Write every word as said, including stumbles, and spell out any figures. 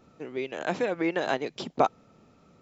Reynerd I feel like Reynerd I need to keep up